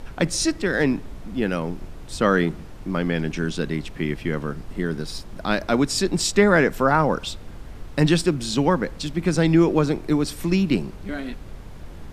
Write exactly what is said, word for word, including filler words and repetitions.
I'd sit there and, you know, sorry, my managers at H P, if you ever hear this, I, I would sit and stare at it for hours and just absorb it, just because I knew it wasn't, it was fleeting. Right.